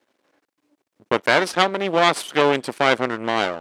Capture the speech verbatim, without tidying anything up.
But that is how many wasps go into five hundred mile.